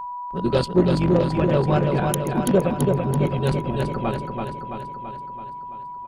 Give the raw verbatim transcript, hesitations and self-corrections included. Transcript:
Petugas pun mengimbau kepada warga untuk dapat menghubungi dinas-dinas kepala kepala kepala kepala kepala